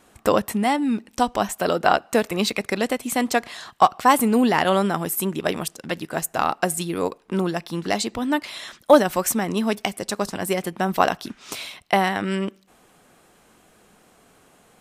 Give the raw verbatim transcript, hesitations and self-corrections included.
nem tapasztalod a történéseket körülötted, hiszen csak a kvázi nulláról, onnan, hogy szingli vagy, most vegyük azt a, a zero, nulla kiindulási pontnak, oda fogsz menni, hogy egyszer csak ott van az életedben valaki. Um,